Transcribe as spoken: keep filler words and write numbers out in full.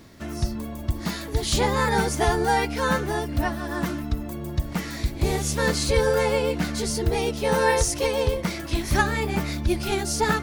The shadows that lurk on the ground. It's much too late just to make your escape. Can't fight it, you can't stop.